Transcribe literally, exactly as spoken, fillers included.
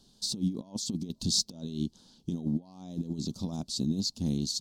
So you also get to study, you know, why there was a collapse in this case,